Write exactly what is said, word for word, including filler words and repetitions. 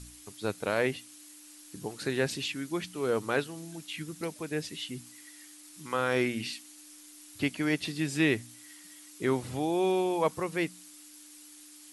tempos atrás. Que bom que você já assistiu e gostou. É mais um motivo para eu poder assistir. Mas o que, que eu ia te dizer? Eu vou aproveitar